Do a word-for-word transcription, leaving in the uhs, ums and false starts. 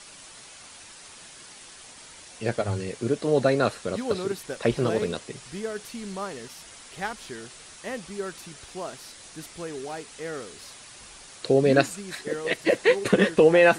だからね、ウルトも大ナーフ食らったし、大変なことになってる。ビーアーティー マイナス、Capture, and ビーアーティー プラス display white arrows. 透明な透明な